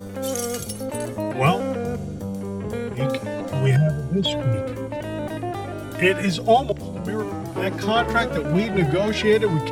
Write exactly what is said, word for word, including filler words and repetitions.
Well, we have it this week. It is almost a miracle. That contract that we negotiated, we